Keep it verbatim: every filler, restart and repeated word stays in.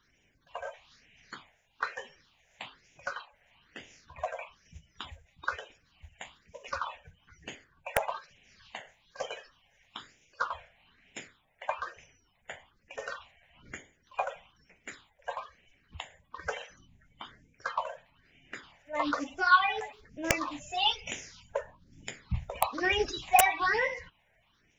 ninety-five, ninety-six, ninety-seven,